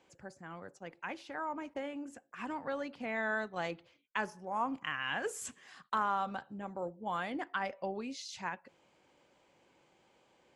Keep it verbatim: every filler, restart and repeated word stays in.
personality where it's like, I share all my things. I don't really care. Like, as long as, um, number one, I always check